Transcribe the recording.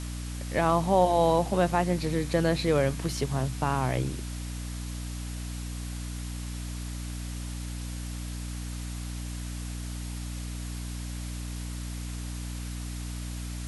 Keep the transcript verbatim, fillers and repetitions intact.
然后后面发现只是真的是有人不喜欢发而已。